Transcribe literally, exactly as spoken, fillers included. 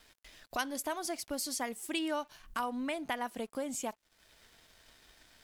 Cuando estamos expuestos al frío, aumenta la frecuencia